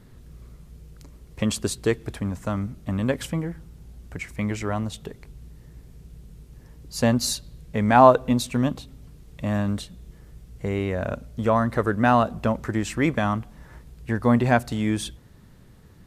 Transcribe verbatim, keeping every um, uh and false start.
Pinch the stick between the thumb and index finger. Put your fingers around the stick. Since a mallet instrument and a uh, yarn-covered mallet don't produce rebound, you're going to have to use